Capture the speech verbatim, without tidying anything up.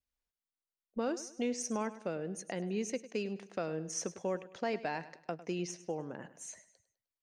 Most new smartphones and music-themed phones support playback of these formats.